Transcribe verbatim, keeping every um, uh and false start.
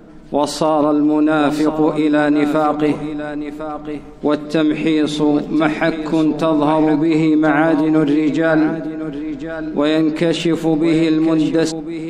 وصار المنافق إلى نفاقه، والتمحيص محك تظهر به معادن الرجال وينكشف به المندس